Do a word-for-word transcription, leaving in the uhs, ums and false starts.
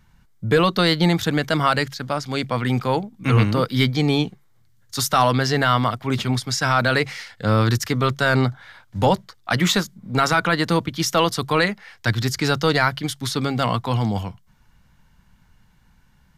Bylo to jediným předmětem hádek třeba s mojí Pavlínkou, bylo mm-hmm. to jediný, co stálo mezi náma a kvůli čemu jsme se hádali. Vždycky byl ten bod, ať už se na základě toho pití stalo cokoliv, tak vždycky za to nějakým způsobem ten alkohol mohl.